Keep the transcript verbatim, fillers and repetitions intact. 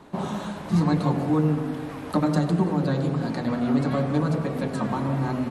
ที่สำคัญขอบคุณกำลังใจทุกๆกำลังใจที่มาหากันในวันนี้ไม่ว่าจะไม่ว่าจะเป็นแฟนคลับบ้านน้องนัน